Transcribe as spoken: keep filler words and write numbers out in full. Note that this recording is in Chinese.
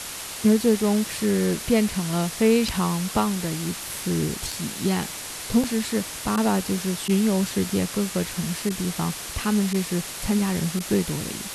其实最终是变成了非常棒的一次体验，同时是爸爸就是巡游世界各个城市地方，他们这是参加人数最多的一次。